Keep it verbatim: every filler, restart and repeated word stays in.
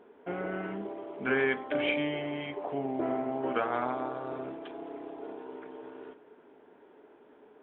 drept și curat.